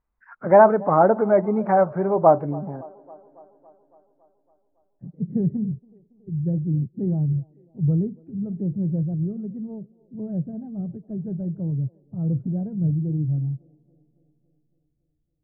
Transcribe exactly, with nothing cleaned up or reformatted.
अगर आपने पहाड़ों पे मैगी नहीं खाया फिर वो बात नहीं है। एग्जैक्टली सही बात है। वो भले ही मतलब टेस्ट में कैसा भी हो, लेकिन वो वो ऐसा है ना, वहाँ पे कल्चर टाइप का हो गया, पहाड़ों पे जा रहे हैं मैगी जरूर खाना है।